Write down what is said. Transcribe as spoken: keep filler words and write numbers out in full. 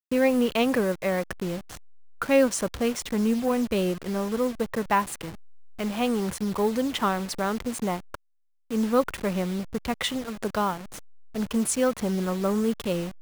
Hearing the anger of Erechtheus, Creusa placed her newborn babe in a little wicker basket, and hanging some golden charms round his neck, invoked for him the protection of the gods, and concealed him in a lonely cave.